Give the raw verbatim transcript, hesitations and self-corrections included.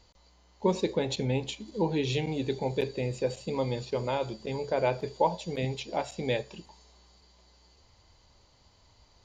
Consequentemente, o regime de competência acima mencionado tem um caráter fortemente assimétrico.